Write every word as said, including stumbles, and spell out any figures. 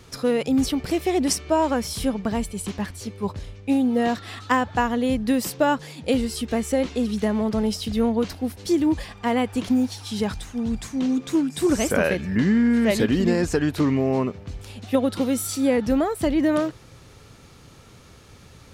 Notre émission préférée de sport sur Brest et c'est parti pour une heure à parler de sport et je suis pas seule évidemment dans les studios, on retrouve Pilou à la technique qui gère tout, tout, tout, tout le reste salut, en fait. Salut, salut Inès, salut tout le monde. Puis on retrouve aussi Demain, salut Demain.